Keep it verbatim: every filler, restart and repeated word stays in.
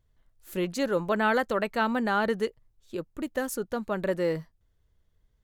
Fridge ரொம்ப நாளா துடைக்காம நாறுது, எப்படித்தான் சுத்தம் பண்றது?